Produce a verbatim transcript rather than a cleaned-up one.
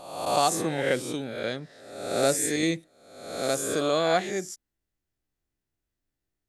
عصر ام كلثوم فاهم. بس ايه بس اللي هو واحد